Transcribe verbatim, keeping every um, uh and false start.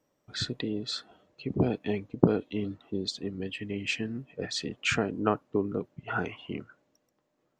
Mercedes kept and kept in his imagination as he tried not to look behind him.